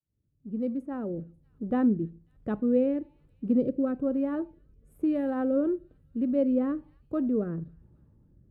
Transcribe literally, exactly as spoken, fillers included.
Guinea-Bissau, Gambie, Cap Vert, Guinée équatoriale, Sierra Leone, Liberia, Côte d'Ivoire.